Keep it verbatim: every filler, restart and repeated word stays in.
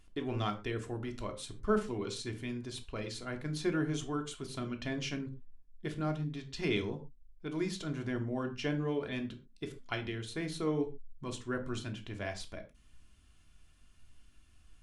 It will not therefore be thought superfluous if in this place I consider his works with some attention, if not in detail, at least under their more general and, if I dare say so, most representative aspect.